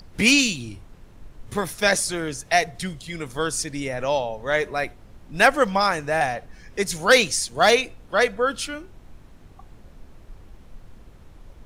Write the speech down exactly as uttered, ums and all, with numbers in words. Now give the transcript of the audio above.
be professors at Duke University at all, right? Like, never mind that. It's race, right? Right, Bertram?